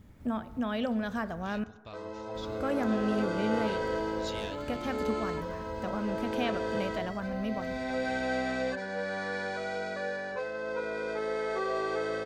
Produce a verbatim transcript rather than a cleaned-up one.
น้อยน้อยลงแล้วค่ะแต่ว่าก็ยังมีอยู่เรื่อยๆก็แทบจะทุกวันนะคะแต่ว่ามันแค่แค่แบบในแต่ละวันมันไม่บ่อย